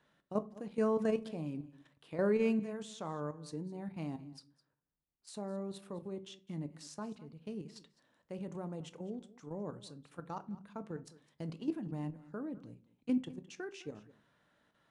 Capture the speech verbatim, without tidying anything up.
Up the hill they came, carrying their sorrows in their hands, sorrows for which, in excited haste, they had rummaged old drawers and forgotten cupboards, and even ran hurriedly into the churchyard.